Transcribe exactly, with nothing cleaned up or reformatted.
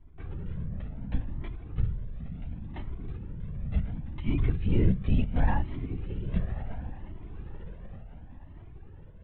Take a few deep breaths.